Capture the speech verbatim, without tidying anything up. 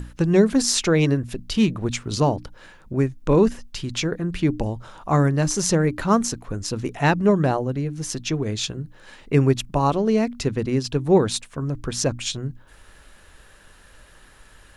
The nervous strain and fatigue which result with both teacher and pupil are a necessary consequence of the abnormality of the situation in which bodily activity is divorced from the perception